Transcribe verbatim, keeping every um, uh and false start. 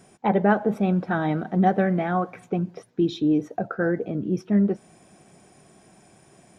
At about the same time, another now extinct species occurred in eastern December.